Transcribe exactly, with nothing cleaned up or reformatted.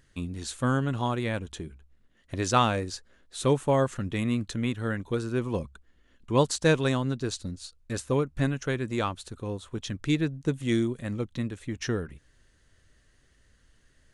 his firm and haughty attitude, and his eyes, so far from deigning to meet her inquisitive look, dwelt steadily on the distance, as though it penetrated the obstacles which impeded the view and looked into futurity.